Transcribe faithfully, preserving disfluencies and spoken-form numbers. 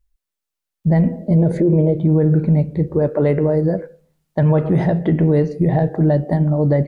Then in a few minutes you will be connected to Apple Advisor. Then what you have to do is you have to let them know that